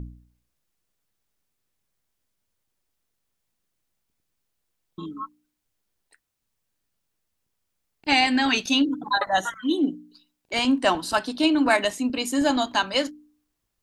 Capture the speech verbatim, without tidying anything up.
É, não, e quem guarda assim, é então, só que quem não guarda assim precisa anotar mesmo